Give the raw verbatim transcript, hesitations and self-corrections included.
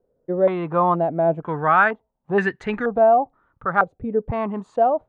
You're ready to go on that magical ride? Visit Tinkerbell, perhaps Peter Pan himself,